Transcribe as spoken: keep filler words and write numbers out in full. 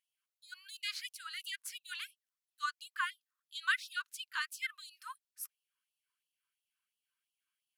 অন্য দেশে চলে যাচ্ছে বলে গতকাল আমার সবচেয়ে কাছের বন্ধু